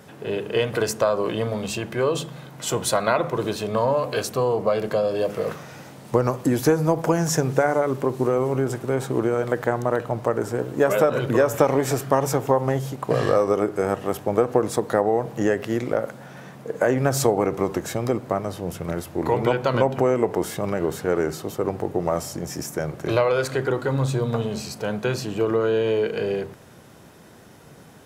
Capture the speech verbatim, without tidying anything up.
eh, entre Estado y municipios subsanar, porque si no, esto va a ir cada día peor. Bueno, y ustedes no pueden sentar al procurador y al secretario de Seguridad en la Cámara a comparecer. Ya hasta, bueno, ya hasta Ruiz Esparza fue a México a, a responder por el socavón, y aquí la, hay una sobreprotección del P A N a los funcionarios públicos. Completamente. No, no puede la oposición negociar eso, ser un poco más insistente. La verdad es que creo que hemos sido muy insistentes, y yo lo he... Eh,